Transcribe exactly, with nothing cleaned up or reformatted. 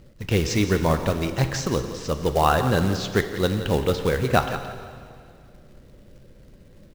Casey remarked on the excellence of the wine, and Strickland told us where he got it.